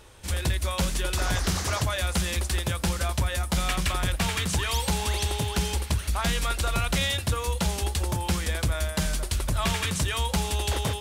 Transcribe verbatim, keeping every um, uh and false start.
Well, look out your line. For a fire sixteen, you could have fire combine. Oh, it's you. I'm on